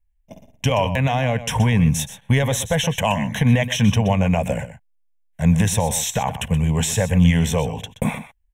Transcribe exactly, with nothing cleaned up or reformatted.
Dog and I are twins. We have a special connection to one another. And this all stopped when we were seven years old.